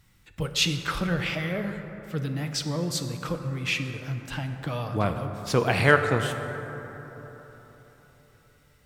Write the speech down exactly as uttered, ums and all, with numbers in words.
But she cut her hair for the next role, so they couldn't reshoot it, and thank God. Wow. You know? So a haircut